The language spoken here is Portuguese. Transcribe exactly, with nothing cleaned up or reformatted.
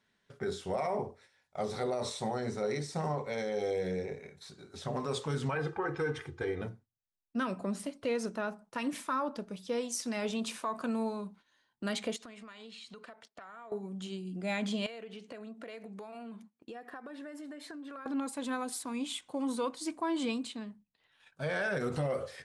pessoal, as relações aí são, é, são uma das coisas mais importantes que tem, né? Não, com certeza, tá, tá em falta, porque é isso, né? A gente foca no, nas questões mais do capital, de ganhar dinheiro, de ter um emprego bom, e acaba, às vezes, deixando de lado nossas relações com os outros e com a gente, né? É, eu tava,